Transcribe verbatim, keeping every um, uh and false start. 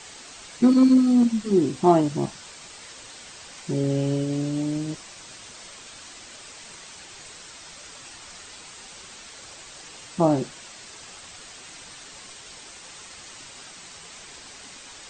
うーん、はいはい。へえ。はい。